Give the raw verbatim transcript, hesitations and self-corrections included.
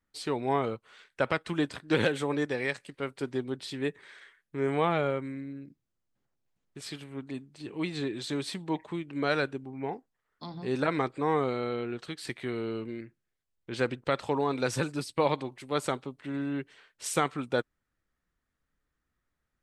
Si au moins euh, t'as pas tous les trucs de la journée derrière qui peuvent te démotiver. Mais moi, euh, qu'est-ce que je voulais dire? Oui, j'ai j'ai aussi beaucoup eu de mal à des moments. Et Mhm. là maintenant, euh, le truc c'est que euh, j'habite pas trop loin de la salle de sport, donc tu vois, c'est un peu plus simple